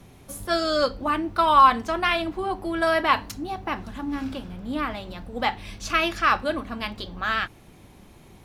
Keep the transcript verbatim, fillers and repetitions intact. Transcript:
สึกวันก่อนเจ้านายยังพูดกับกูเลยแบบเนี่ยแปมเขาทำงานเก่งนะเนี่ยอะไรเงี้ยกูแบบใช่ค่ะเพื่อนหนูทำงานเก่งมาก